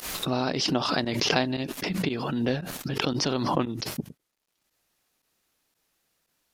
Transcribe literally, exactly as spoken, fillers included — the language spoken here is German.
war ich noch eine kleine Pipi-Runde mit unserem Hund.